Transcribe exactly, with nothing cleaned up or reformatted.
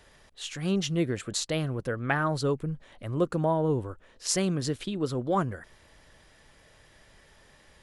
Strange niggers would stand with their mouths open and look him all over, same as if he was a wonder.